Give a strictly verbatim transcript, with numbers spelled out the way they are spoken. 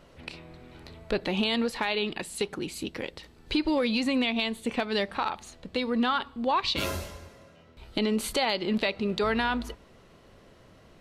But the hand was hiding a sickly secret. People were using their hands to cover their coughs, but they were not washing, and instead infecting doorknobs